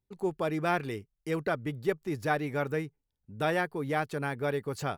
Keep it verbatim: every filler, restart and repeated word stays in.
को परिवारले एउटा विज्ञप्ति जारी गर्दै दयाको याचना गरेको छ।